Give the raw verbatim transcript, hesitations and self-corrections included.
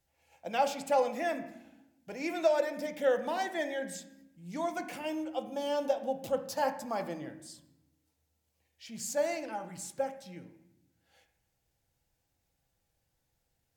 And now she's telling him, but even though I didn't take care of my vineyards, you're the kind of man that will protect my vineyards. She's saying, I respect you.